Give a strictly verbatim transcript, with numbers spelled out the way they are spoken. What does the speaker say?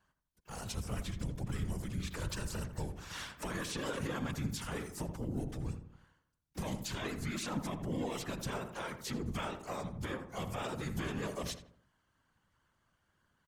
Der er altså faktisk nogle problemer, vi lige skal have taget fat på, for jeg sidder her med dine tre forbrugerbud. Punkt tre. Vi som forbrugere skal tage et aktivt valg om, hvem og hvad vi vælger os.